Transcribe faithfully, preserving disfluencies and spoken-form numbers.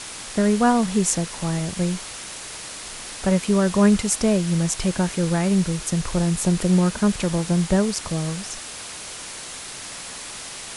"Very well," he said quietly. "But if you are going to stay, you must take off your riding boots and put on something more comfortable than those clothes."